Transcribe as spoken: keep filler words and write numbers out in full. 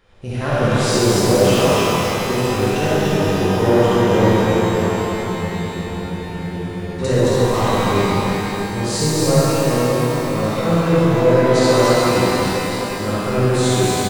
He happened to see a boy shot into the church before going to the way. Dale's quiet, and it seems like he knew a hundred very exciting things, and a hundred sweet